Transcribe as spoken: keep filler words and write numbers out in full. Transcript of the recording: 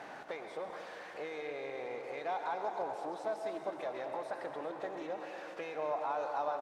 penso, eh, era algo confusa, sí, porque había cosas que tú no entendías, pero al avanzar